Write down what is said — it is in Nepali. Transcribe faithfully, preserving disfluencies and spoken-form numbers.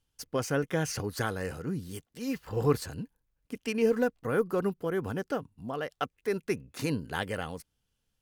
पसलका शौचालयहरू यति फोहोर छन् कि तिनीहरूलाई प्रयोग गर्नुपऱ्यो भने त मलाई अत्यन्तै घिन लागेर आउँछ।